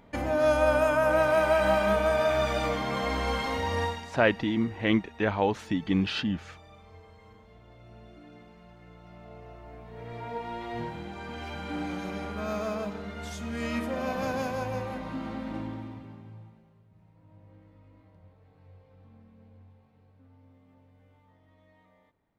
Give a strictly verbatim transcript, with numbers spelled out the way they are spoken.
Seitdem hängt der Haussegen schief.